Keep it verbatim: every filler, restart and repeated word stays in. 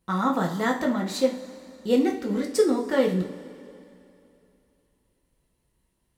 ആ വല്ലാത്ത മനുഷ്യൻ എന്നെ തുറിച്ചു നോക്കായിരുന്നു.